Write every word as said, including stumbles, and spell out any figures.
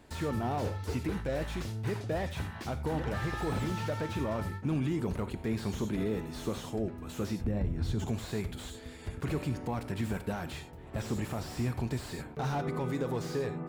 Se tem pet, repete. A compra recorrente da Pet Love. Não ligam para o que pensam sobre eles, suas roupas, suas ideias, seus conceitos. Porque o que importa de verdade é sobre fazer acontecer. A Rappi convida você